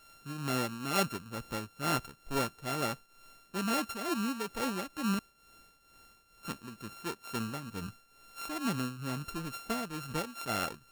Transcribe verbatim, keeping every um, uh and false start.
You may imagine what they thought of poor Keller when I tell you that they recommended to Fritz in London, summoning him to his father's bedside.